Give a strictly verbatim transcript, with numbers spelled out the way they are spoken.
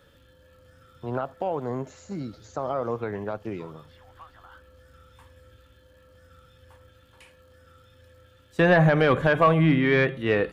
你拿爆能器上二楼和人家队友吗？现在还没有开放预约，也